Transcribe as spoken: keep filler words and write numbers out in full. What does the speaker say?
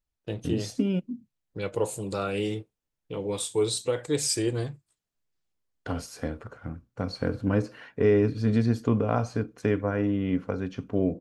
Tem E que sim, me aprofundar aí em algumas coisas para crescer, né? tá certo, cara, tá certo. Mas é, você disse estudar, você, você vai fazer tipo